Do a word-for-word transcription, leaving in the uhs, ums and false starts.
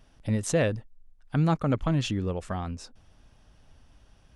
And it said, "I'm not going to punish you, little Franz."